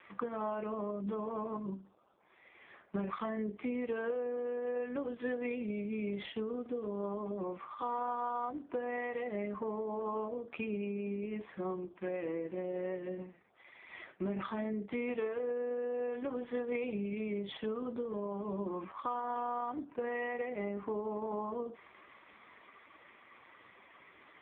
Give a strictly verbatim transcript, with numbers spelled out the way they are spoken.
garono Merchantire luzvi shudov ham pere ho ki sam pere Merchantire luzvi shudov ham pere ho